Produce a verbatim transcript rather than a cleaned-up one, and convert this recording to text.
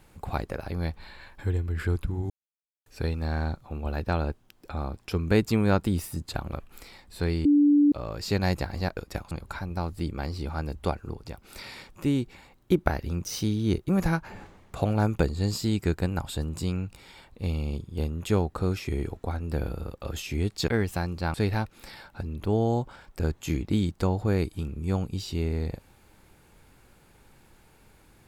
快的啦，因为还有两本书要读，所以呢，我来到了呃准备进入到第四章了，所以呃先来讲一下，这样有看到自己蛮喜欢的段落，这样第一百零七页，因为它蓬莱本身是一个跟脑神经诶研究科学有关的呃学者，二三章，所以他很多的举例都会引用一些